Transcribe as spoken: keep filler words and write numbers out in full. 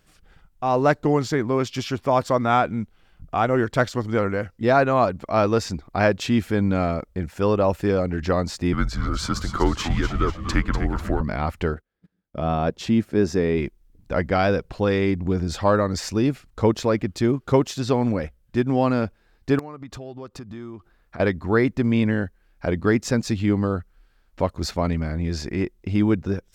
uh, let go in Saint Louis. Just your thoughts on that. And I know you were texting with me the other day. Yeah, I know. Uh, listen, I had Chief in uh, in Philadelphia under John Stevens, who's an assistant coach. He ended up taking over for him after. Uh, Chief is a a guy that played with his heart on his sleeve. Coached like it too. Coached his own way. Didn't want to didn't want to be told what to do. Had a great demeanor. Had a great sense of humor. Fuck was funny, man. He was he, he would